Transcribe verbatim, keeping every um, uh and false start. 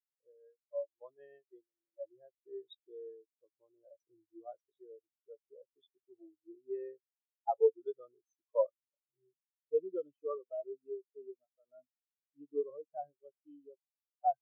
سازمان بین‌المللی هستش که سازمان اس ان جی او هستش یا ارتباطی هستش که تو حوزه تبادل دانشجو کار می‌کنه. خیلی دانشجوها رو برای طی مثلا یه دوره‌های تحقیقاتی یا تحت